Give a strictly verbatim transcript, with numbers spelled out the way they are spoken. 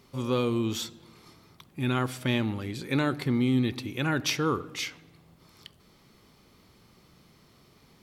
those in our families, in our community, in our church.